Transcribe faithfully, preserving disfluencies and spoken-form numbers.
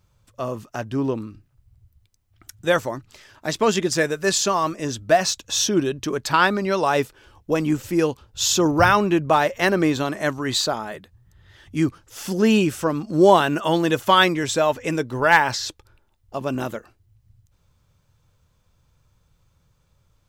of Adullam. Therefore, I suppose you could say that this psalm is best suited to a time in your life when you feel surrounded by enemies on every side. You flee from one only to find yourself in the grasp of another.